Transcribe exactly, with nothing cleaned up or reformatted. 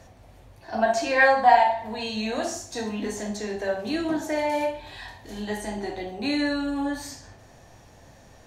a material that we use to listen to the music, listen to the news,